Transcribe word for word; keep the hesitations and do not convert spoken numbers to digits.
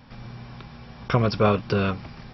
comment about the